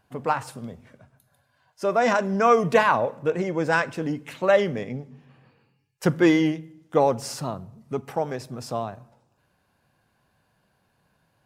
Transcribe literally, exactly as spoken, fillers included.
for blasphemy. So they had no doubt that he was actually claiming to be God's son, the promised Messiah.